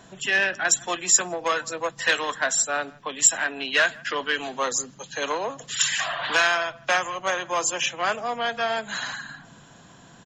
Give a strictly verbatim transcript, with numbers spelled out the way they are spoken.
که از پلیس مبارزه با ترور هستن، پلیس امنیت شعبه مبارزه با ترور، و در واقع برای بازداشت من آمدن